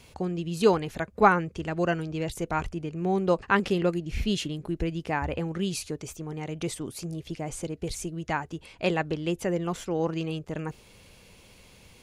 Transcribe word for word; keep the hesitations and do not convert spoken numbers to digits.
Condivisione fra quanti lavorano in diverse parti del mondo, anche in luoghi difficili in cui predicare è un rischio. Testimoniare Gesù significa essere perseguitati. È la bellezza del nostro ordine internazionale.